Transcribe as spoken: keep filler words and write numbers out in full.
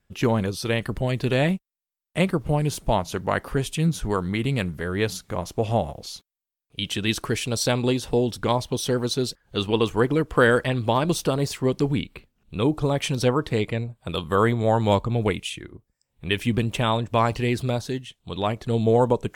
Join us at Anchor Point today. Anchor Point is sponsored by Christians who are meeting in various gospel halls. Each of these Christian assemblies holds gospel services as well as regular prayer and Bible studies throughout the week. No collection is ever taken, and a very warm welcome awaits you. And if you've been challenged by today's message, would like to know more about the